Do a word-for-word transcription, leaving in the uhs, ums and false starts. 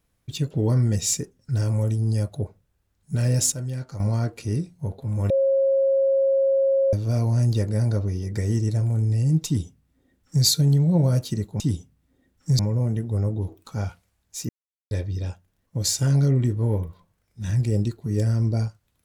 Kuki ku wammese n'amulinnyako n'ayasamya akamwa ke okumuli. Yava awanjaga nga bwe yeegayirira munne nti nsonyiwa waakiri ku nti omulundi guno gwokka sirabira osanga luli boolwo nange ndi kuyamba.